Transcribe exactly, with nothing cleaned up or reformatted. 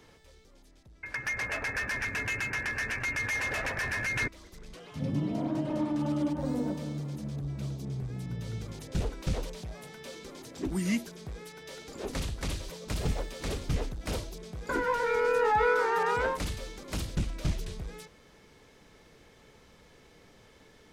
Weak.